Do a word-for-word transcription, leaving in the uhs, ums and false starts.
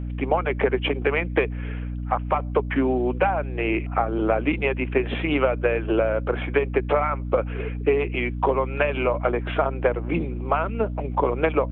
Timone che recentemente ha fatto più danni alla linea difensiva del presidente Trump, e il colonnello Alexander Vindman, un colonnello